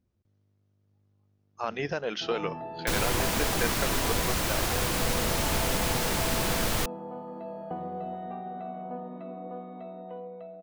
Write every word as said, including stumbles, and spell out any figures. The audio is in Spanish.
Anida en el suelo, generalmente cerca de cuerpos de agua.